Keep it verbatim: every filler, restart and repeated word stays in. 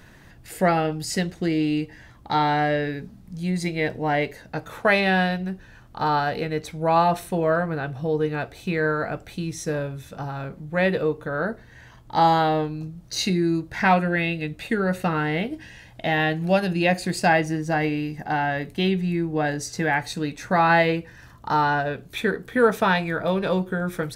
from simply uh, using it like a crayon uh, in its raw form. And I'm holding up here a piece of uh, red ochre, um, to powdering and purifying. And one of the exercises I uh, gave you was to actually try uh, pur purifying your own ochre from